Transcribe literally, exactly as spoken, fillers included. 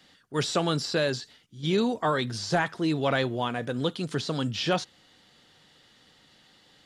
where someone says, you are exactly what I want. I've been looking for someone just